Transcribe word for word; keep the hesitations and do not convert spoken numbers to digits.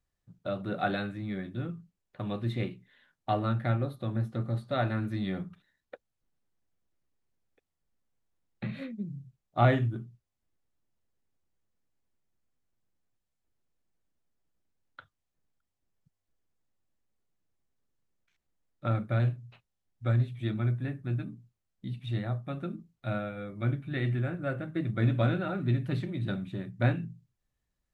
Adı Alanzinho'ydu. Tam adı şey. Alan Carlos Domestos Costa Alanzinho. Aynı. Ee, Ben ben hiçbir şey manipüle etmedim. Hiçbir şey yapmadım. Ee, manipüle edilen zaten beni. Beni bana ne abi? Benim taşımayacağım bir şey. Ben